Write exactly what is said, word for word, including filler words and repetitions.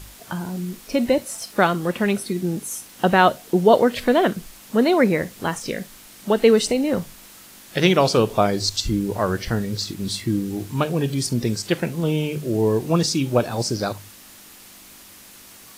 um, tidbits from returning students about what worked for them when they were here last year, what they wish they knew. I think it also applies to our returning students who might want to do some things differently or want to see what else is out